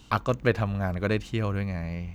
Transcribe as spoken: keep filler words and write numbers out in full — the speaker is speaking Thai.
อ่ะก็ไปทำงานก็ได้เที่ยวด้วยไง